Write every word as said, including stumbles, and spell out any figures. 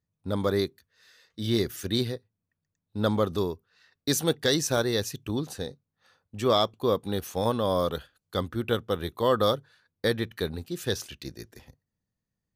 Number ایک، یہ free ہے۔ نمبر دو، اس میں کئی سارے ایسے ٹولز ہیں جو آپ کو اپنے فون اور کمپیوٹر پر ریکارڈ اور ایڈٹ کرنے کی فیسلٹی دیتے ہیں۔